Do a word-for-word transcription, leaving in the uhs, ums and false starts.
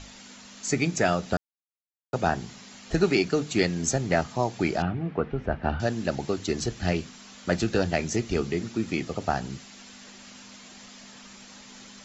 Xin kính chào toàn các bạn. Thưa quý vị, câu chuyện Gian nhà kho quỷ ám của tác giả Khả Hân là một câu chuyện rất hay mà chúng tôi hân hạnh giới thiệu đến quý vị và các bạn.